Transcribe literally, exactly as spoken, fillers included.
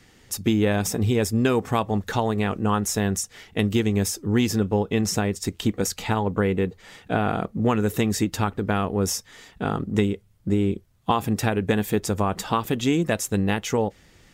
It's B S, and he has no problem calling out nonsense and giving us reasonable insights to keep us calibrated. Uh, one of the things he talked about was um, the the often touted benefits of autophagy. That's the natural